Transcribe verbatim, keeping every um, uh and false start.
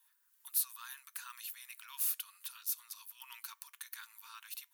und zuweilen bekam ich wenig Luft, und als unsere Wohnung kaputt gegangen war durch die